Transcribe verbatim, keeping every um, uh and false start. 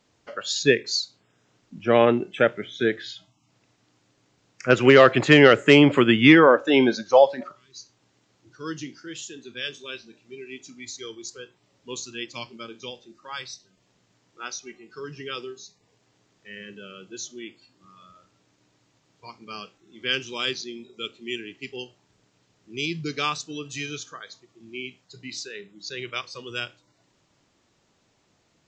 chapter six. John chapter six. As we are continuing our theme for the year, our theme is Exalting Christ, encouraging Christians, evangelizing the community. Two weeks ago, we spent most of the day talking about exalting Christ. Last week, encouraging others. And uh, this week, uh, talking about evangelizing the community. People need the gospel of Jesus Christ. People need to be saved. We sang about some of that